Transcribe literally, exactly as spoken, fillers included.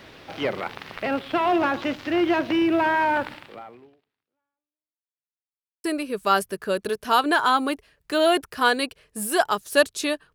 Tierra. El sol, las estrellas y las... سٕنٛدِ حِفاظتہٕ خٲطرٕ تھاونہٕ آمٕتۍ قٲد خانٕکۍ زٕ افسر چھِ